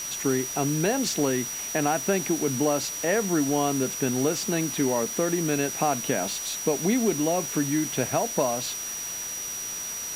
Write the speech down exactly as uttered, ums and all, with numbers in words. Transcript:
immensely, and I think it would bless everyone that's been listening to our thirty minute podcasts. But we would love for you to help us